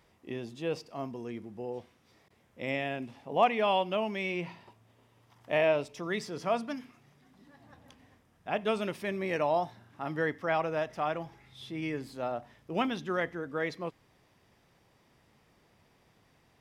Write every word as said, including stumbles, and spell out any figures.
is just unbelievable. And a lot of y'all know me as Teresa's husband. That doesn't offend me at all. I'm very proud of that title. She is uh, the women's director at Grace. Most